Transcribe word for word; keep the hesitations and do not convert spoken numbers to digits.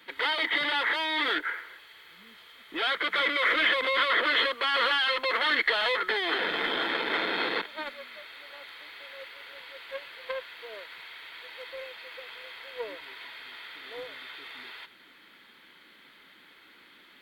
Dajcie na full! Ja tutaj nie słyszę, może słyszę baza albo dwójka, odbiór.